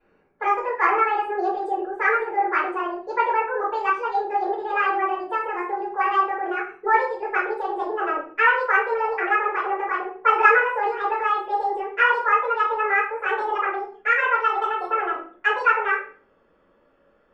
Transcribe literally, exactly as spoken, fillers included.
ప్రస్తుతం corona virus ను నియంత్రించేందుకు సామాజిక దూరం పాటించాలని ఇప్పటి వరకు ముప్పై లక్షల వ్యయంతో ఎనిమిది వేల ఐదు వందల నిత్యావసర వస్తువులు కూరగాయలతో కూడిన మోడీ కిట్లు పంపిణీ చేయడం జరిగిందన్నారు. అలాగే కోనసీమలోని అమలాపురం పట్టణంతో పాటు పలు గ్రామాల్లో సోడియం హైడ్రోక్లోరైడ్ స్ప్రే చేయించడం, అలాగే కోనసీమ వ్యాప్తంగా మాస్క్, శానిటైజర్ల పంపిణీ, ఆహార పట్ల వితరణ చేశామన్నారు. అంతేకాకుండా